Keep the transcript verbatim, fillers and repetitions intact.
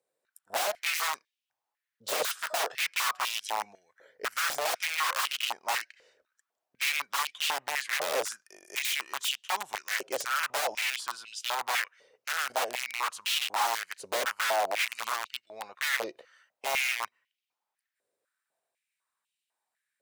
Rap isn't just for hip hop heads anymore. If there's nothing more evident, like, then don't call Biz Raz. It should, it should prove it. Like, it's not about lyricism. It's not about any of that anymore. It's about live. It's about a vibe, whatever the hell people want to call it. And